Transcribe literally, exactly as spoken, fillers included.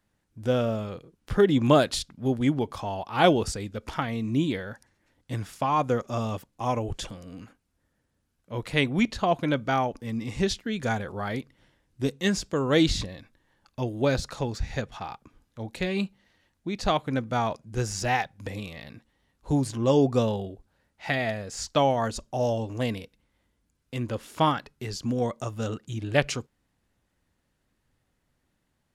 the pretty much what we would call, I will say, the pioneer and father of auto-tune. Okay, we talking about, in history, got it right, the inspiration of West Coast hip hop. Okay, we talking about the Zapp Band, whose logo has stars all in it, and the font is more of an electric.